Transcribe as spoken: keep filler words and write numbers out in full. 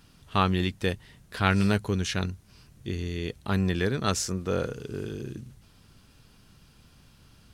hamilelikte karnına konuşan e, annelerin aslında e,